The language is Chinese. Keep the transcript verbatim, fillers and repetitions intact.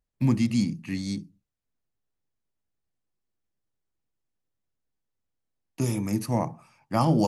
目的地之一。对，没错儿。然后我